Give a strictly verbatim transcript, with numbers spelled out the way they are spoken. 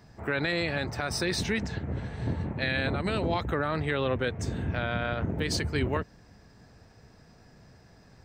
Grenay and Tassé Street, and I'm gonna walk around here a little bit, uh, basically work